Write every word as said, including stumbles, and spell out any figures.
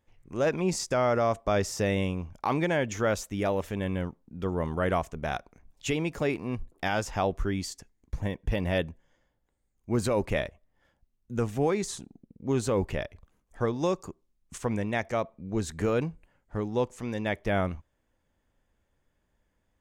Let me start off by saying I'm going to address the elephant in the room right off the bat. Jamie Clayton as Hell Priest Pinhead was okay. The voice was okay. Her look from the neck up was good. Her look from the neck down